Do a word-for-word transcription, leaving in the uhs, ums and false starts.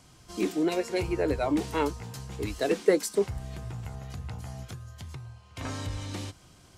Y una vez elegida le damos a editar el texto.